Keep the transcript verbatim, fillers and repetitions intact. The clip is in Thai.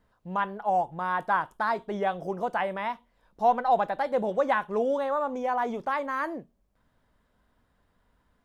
มันออกมาจากใต้เตียงคุณเข้าใจไหมพอมันออกมาจากใต้เตียงผมก็อยากรู้ไงว่ามันมีอะไรอยู่ใต้นั้น